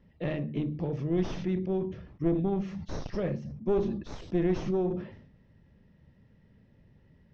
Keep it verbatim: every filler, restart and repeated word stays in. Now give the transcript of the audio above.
and impoverish people, remove stress, both spiritual